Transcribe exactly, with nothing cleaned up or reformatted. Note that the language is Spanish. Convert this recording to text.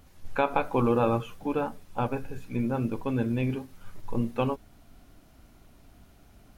Capa colorada oscura, a veces lindando con el negro, con tonos.